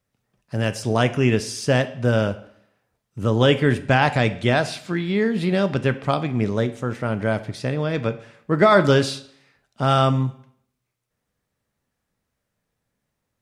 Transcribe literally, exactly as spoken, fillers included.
And that's likely to set the the Lakers back, I guess, for years, you know, but they're probably going to be late first round draft picks anyway. But regardless, um,